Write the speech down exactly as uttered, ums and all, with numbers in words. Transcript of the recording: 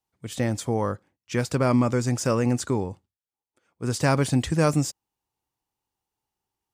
which stands for Just About Mothers Excelling in School, was established in two thousand six.